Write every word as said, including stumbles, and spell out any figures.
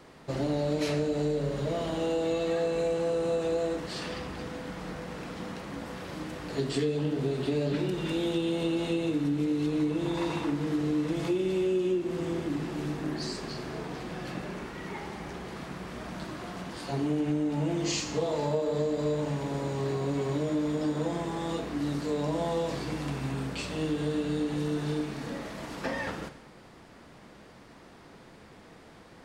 أجل بجلیست خموش باد نگاهی که